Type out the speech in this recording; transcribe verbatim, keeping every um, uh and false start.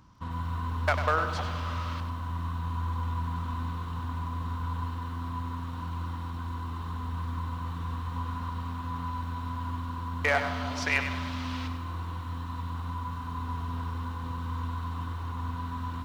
Got birds. Yeah, see him.